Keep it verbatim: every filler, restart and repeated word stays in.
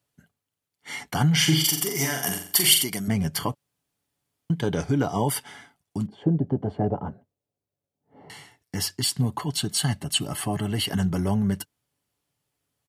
Dann schichtete er eine tüchtige Menge Trocken unter der Hülle auf und zündete dasselbe an. Es ist nur kurze Zeit dazu erforderlich, einen Ballon mit